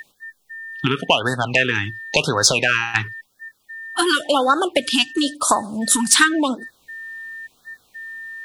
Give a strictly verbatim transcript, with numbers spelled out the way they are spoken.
หรือก็ปล่อยไว้นั้นได้เลยก็ถือว่าใช้ได้เออเราว่ามันเป็นเทคนิคของของช่างบาง